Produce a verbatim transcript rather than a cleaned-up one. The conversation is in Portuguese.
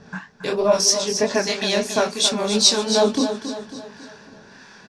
Eu gosto de ir pra academia, só que ultimamente eu não tô